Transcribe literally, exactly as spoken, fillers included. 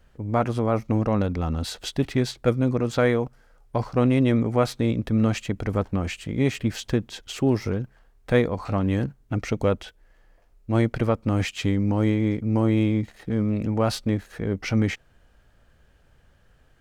bardzo ważną rolę dla nas. Wstyd jest pewnego rodzaju ochronieniem własnej intymności i prywatności. Jeśli wstyd służy tej ochronie, na przykład mojej prywatności, mojej, moich własnych przemyśleń,